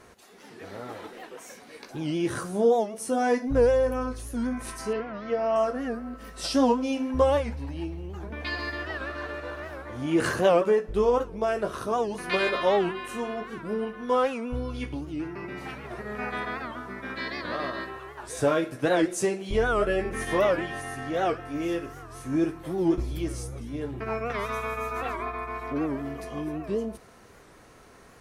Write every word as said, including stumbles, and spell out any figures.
Ich wohne seit mehr als fünfzehn Jahren schon in Meidling. Ich habe dort mein Haus, mein Auto und mein Liebling. Seit dreizehn Jahren fahr ich Fiaker für Touristen. Und in den